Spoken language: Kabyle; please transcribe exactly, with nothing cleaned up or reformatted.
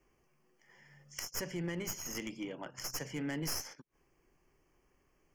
Tettaf iman-is tezlegi, tettaf iman-is